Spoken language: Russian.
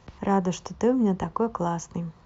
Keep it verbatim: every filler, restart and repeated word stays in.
рада что ты у меня такой классный